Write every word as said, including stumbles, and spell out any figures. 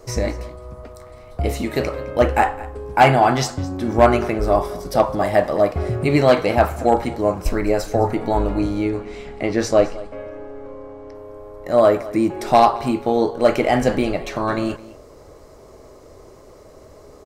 Sick. If you could, like, I I know I'm just running things off the top of my head, but like maybe like they have four people on the three D S, four people on the Wii U, and it just like like the top people, like it ends up being a tourney.